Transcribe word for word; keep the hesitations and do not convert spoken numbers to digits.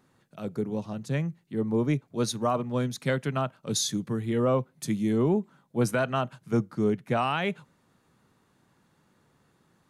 uh, Good Will Hunting, your movie, was Robin Williams' character not a superhero to you? Was that not the good guy?